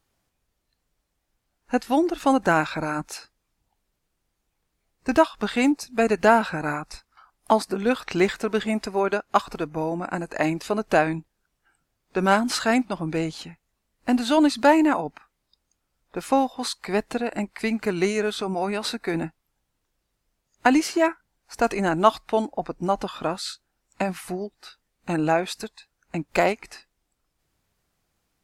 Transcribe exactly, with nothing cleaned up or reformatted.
Het wonder van de dageraad. De dag begint bij de dageraad, als de lucht lichter begint te worden achter de bomen aan het eind van de tuin. De maan schijnt nog een beetje en de zon is bijna op. De vogels kwetteren en kwinkeleren zo mooi als ze kunnen. Alicia staat in haar nachtpon op het natte gras en voelt en luistert en kijkt.